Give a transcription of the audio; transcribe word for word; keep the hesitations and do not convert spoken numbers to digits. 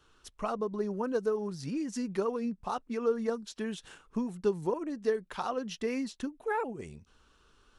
It's probably one of those easygoing, popular youngsters who've devoted their college days to growing.